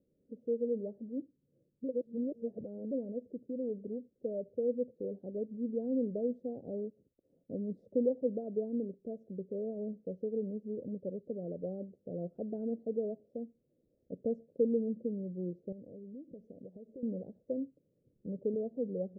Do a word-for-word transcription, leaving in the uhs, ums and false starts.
في الشغل لوحدي مع ناس كتير والجروب بروجكت والحاجات دي بيعمل دوشة او مش كل واحد بقى بيعمل التاسك بتاعه، فشغل الناس بيبقى مترتب على بعض، فلو حد عمل حاجة وحشة التاسك كله ممكن يبوظ. فاهم قصدي؟ بس بحس ان الاحسن ان كل واحد لوحده.